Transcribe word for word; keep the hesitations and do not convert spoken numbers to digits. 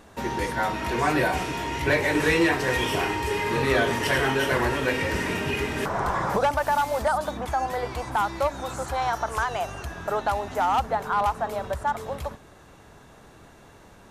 di backup, cuman ya black and gray-nya saya susah, jadi ya saya ngambil temanya black and gray. Bukan perkara mudah untuk bisa memiliki tato khususnya yang permanen, perlu tanggung jawab dan alasan yang besar untuk